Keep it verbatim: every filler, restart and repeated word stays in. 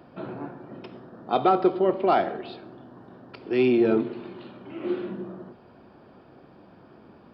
Uh-huh. About the four flyers. The... Um,